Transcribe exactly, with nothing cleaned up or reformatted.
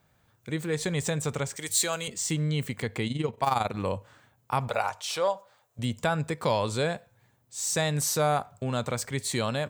Riflessioni senza trascrizioni significa che io parlo a braccio di tante cose senza una trascrizione,